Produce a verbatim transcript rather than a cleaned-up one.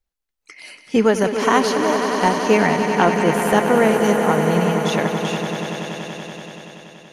He was a passionate adherent of the separated Armenian Church.